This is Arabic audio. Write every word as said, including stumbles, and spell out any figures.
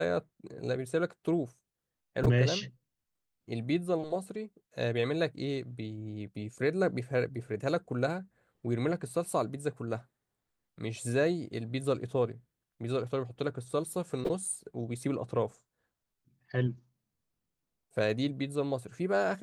لا، بيرسل لك الطروف. حلو الكلام. ماشي. البيتزا المصري آه، بيعمل لك ايه، بي... بيفرد لك بيفر- بيفردها لك كلها، ويرمي لك الصلصه على البيتزا كلها. مش زي البيتزا الايطالي. البيتزا الايطالي بيحط لك الصلصه في النص وبيسيب الاطراف. حلو. فدي البيتزا المصري. في بقى